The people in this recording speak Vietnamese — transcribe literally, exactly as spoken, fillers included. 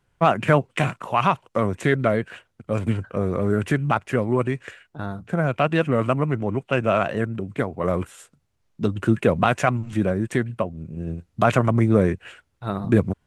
bạn theo cả khóa học ở trên đấy, ở, ở, ở trên mặt trường luôn ý. À, Thế là tất nhiên là năm lớp mười một lúc đây là em đúng kiểu gọi là đứng thứ kiểu ba trăm gì đấy trên tổng ba trăm năm mươi người à, điểm.